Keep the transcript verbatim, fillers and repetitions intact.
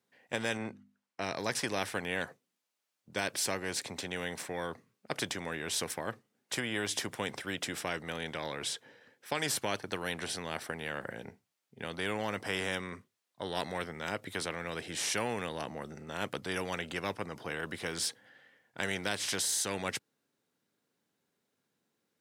And then uh, Alexis Lafreniere, that saga is continuing for up to two more years so far. Two years, two point three two five million dollars. Funny spot that the Rangers and Lafreniere are in. You know, they don't want to pay him a lot more than that because I don't know that he's shown a lot more than that, but they don't want to give up on the player because, I mean, that's just so much